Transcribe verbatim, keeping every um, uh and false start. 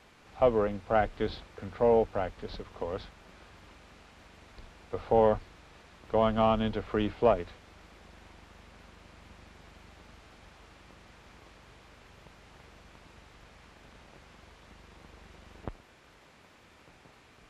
hovering practice, control practice, of course, before going on into free flight.